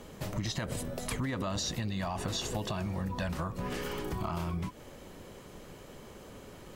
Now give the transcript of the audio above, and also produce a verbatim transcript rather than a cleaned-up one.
We just have three of us in the office full-time. We're in Denver. Um,